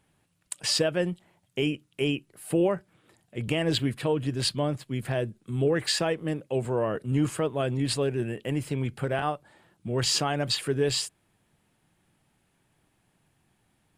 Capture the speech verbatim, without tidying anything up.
seven eight eight four. Again, as we've told you this month, we've had more excitement over our new Frontline newsletter than anything we put out. More signups for this.